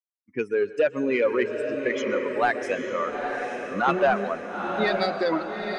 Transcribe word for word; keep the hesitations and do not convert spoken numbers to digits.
Because there's definitely a racist depiction of a black centaur. Not that one. Yeah, not that one.